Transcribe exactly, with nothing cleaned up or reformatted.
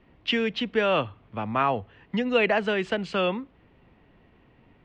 Trừ Trippier và Mount, những người đã rời sân sớm.